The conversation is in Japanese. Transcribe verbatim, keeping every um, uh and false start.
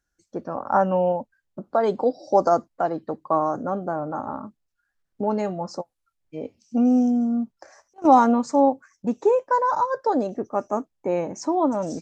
ですけど、あの、やっぱりゴッホだったりとか、なんだろうな、モネもそうで、うーん、でもあの、そう、理系からアートに行く方って、そうなんです